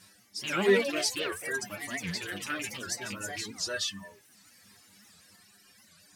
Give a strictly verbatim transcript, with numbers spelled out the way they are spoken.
So now we have to rescue our third by finding two at a time until it's done without getting possession of.